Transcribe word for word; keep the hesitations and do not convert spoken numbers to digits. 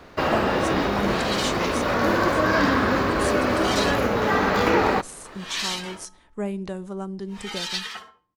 And Charles reigned over London together.